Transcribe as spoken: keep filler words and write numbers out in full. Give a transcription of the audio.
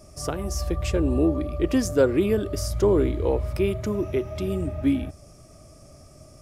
science fiction movie. It is the real story of K two eighteen B.